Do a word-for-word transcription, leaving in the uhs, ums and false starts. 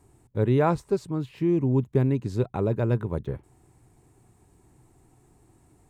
رِیاستس منٛز چھِ روٗد پیٚنٕکۍ زٕ الگ الگ وجہ۔